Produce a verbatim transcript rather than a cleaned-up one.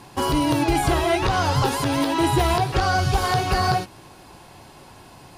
Masih disegel, masih disegel.